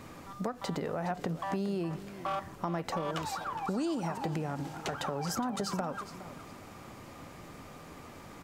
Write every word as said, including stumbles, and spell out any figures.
work to do. I have to be on my toes. We have to be on our toes. It's not just about